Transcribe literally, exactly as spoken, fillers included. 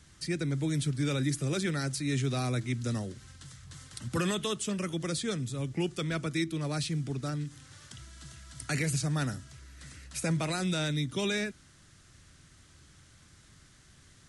també puguin sortir de la llista de lesionats i ajudar a l'equip de nou. Però no tots són recuperacions. El club també ha patit una baixa important aquesta setmana. Estem parlant de Nicole